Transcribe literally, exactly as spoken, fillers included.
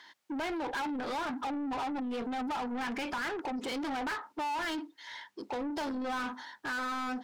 Với một ông nữa, ông một ông đồng nghiệp nào vợ làm kế toán cũng chuyển từ ngoài Bắc vô anh, cũng từ uh,